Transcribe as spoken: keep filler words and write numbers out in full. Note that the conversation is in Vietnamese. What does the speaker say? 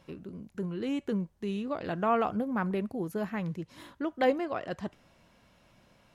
từng, từng ly từng tí gọi là đo lọ nước mắm đến củ dưa hành thì lúc đấy mới gọi là thật.